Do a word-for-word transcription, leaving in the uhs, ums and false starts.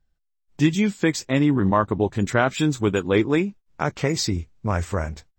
Did you fix any remarkable contraptions with it lately? Ah, Casey, my friend.